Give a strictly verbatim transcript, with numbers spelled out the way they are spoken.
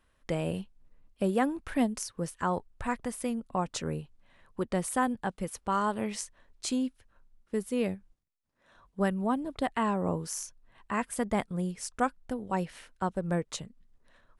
day, a young prince was out practicing archery with the son of his father's chief vizier, when one of the arrows accidentally struck the wife of a merchant,